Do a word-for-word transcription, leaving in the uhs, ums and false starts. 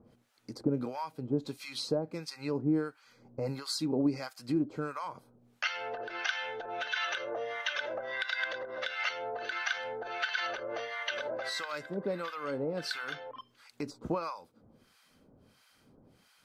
It's going to go off in just a few seconds, and you'll hear, and you'll see what we have to do to turn it off. So I think I know the right answer. It's twelve.